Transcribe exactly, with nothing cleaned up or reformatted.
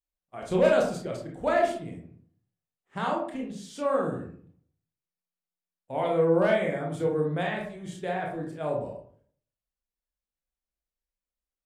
All right, so let us discuss the question. How concerned are the Rams over Matthew Stafford's elbow?